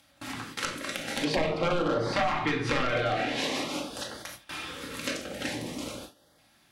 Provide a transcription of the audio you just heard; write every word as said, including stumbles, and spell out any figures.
Just like turning a sock inside out.